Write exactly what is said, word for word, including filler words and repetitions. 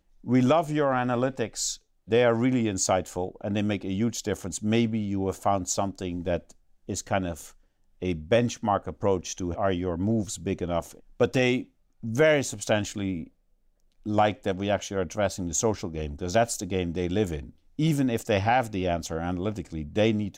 We love your analytics. They are really insightful and they make a huge difference. Maybe you have found something that is kind of a benchmark approach to are your moves big enough. But they very substantially like that we actually are addressing the social game, because that's the game they live in. Even if they have the answer analytically, they need